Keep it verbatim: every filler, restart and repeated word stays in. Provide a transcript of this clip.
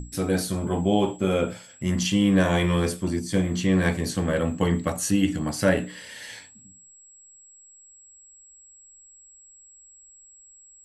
adesso un robot in Cina, in un'esposizione in Cina che insomma era un po' impazzito, ma sai,